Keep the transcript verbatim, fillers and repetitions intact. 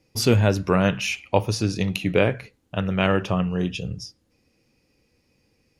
It also has branch offices in Quebec and the Maritime regions.